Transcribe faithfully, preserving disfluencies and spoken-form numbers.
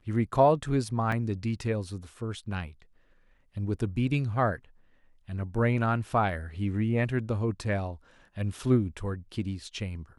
He recalled to his mind the details of the first night, and with a beating heart and a brain on fire, he re-entered the hotel and flew toward Kitty's chamber.